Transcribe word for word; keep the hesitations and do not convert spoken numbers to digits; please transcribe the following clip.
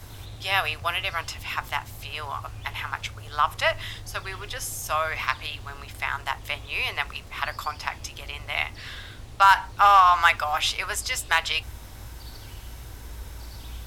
yeah, we wanted everyone to have that feel of, and how much we loved it. So we were just so happy when we found that venue and then we had a contact to get in there. But oh my gosh, it was just magic.